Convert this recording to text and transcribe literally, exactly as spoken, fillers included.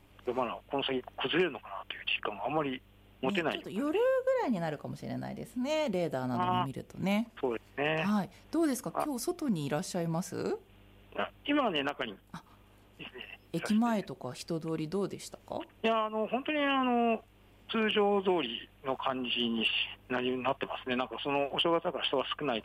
でまだこの先崩れるのかなという実感があんまり持てない、ね、ちょっと夜ぐらいになるかもしれないですね、レーダーなども見るとね。そうですね、はい、どうですか、今日外にいらっしゃいます？今はね、中にですね。駅前とか人通りどうでしたか？いや、あの本当にあの通常通りの感じに な, りなってますね。なんかそのお正月だから人が少ない